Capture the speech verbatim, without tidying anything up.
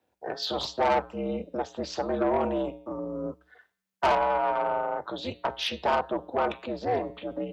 eh, sono stati la stessa Meloni mh, ha, così, ha citato qualche esempio dei